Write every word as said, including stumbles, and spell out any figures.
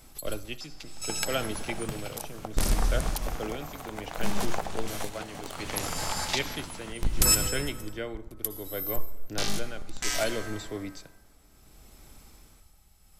oraz dzieci z przedszkola miejskiego numer osiem w Mysłowicach, apelujących do mieszkańców o zachowanie bezpieczeństwa. W pierwszej scenie widzimy naczelnik Wydziału Ruchu Drogowego na tle napisu I love Mysłowice.